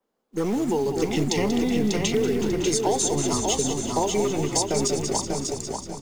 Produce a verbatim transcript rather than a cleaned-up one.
Removal of the contaminated material is also an option, albeit an expensive one.